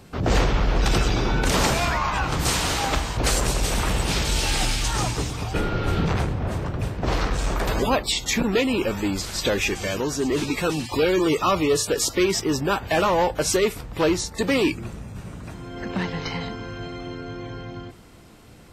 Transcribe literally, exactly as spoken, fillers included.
Watch too many of these starship battles and it'll become glaringly obvious that space is not at all a safe place to be.